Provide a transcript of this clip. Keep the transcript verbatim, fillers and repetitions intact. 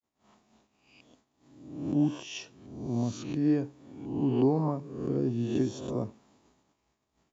путч в москве у дома правительства